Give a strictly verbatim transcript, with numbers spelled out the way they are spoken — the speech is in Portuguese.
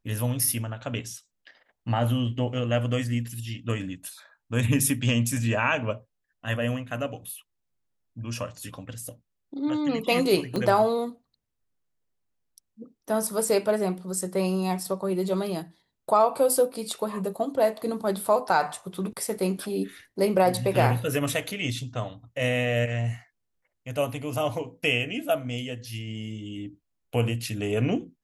Eles vão em cima na cabeça. Mas os do- eu levo dois litros de... Dois litros. Dois recipientes de água, aí vai um em cada bolso. Dos shorts de compressão. Hum, Basicamente isso que você tem entendi. que levar. Então, então, se você, por exemplo, você tem a sua corrida de amanhã, qual que é o seu kit de corrida completo que não pode faltar? Tipo, tudo que você tem que lembrar de Podemos pegar. fazer uma checklist, então. É, Então, eu tenho que usar o tênis, a meia de polietileno.